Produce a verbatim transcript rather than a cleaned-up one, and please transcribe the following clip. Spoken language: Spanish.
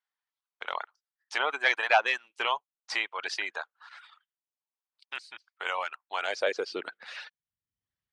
Pero bueno, si no lo tendría que tener adentro. Sí, pobrecita. Pero bueno, bueno, esa, esa es una.